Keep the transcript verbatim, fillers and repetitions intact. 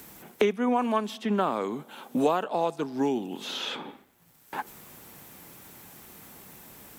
Everyone wants to know, what are the rules?